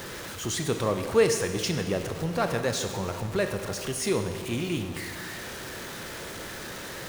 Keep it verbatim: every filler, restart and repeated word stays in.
Sul sito trovi questa e decine di altre puntate, adesso con la completa trascrizione e i link